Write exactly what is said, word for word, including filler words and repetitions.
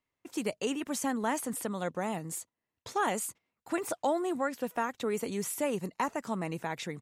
fifty to eighty percent less than similar brands. Plus, Quince only works with factories that use safe and ethical manufacturing